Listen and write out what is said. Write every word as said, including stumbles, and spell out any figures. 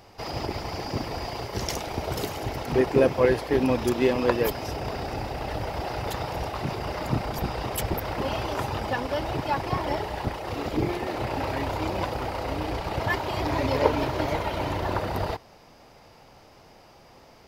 বেতলা ফরেস্টের মধ্য দিয়ে আমরা যাচ্ছি। जंगल में क्या क्या है?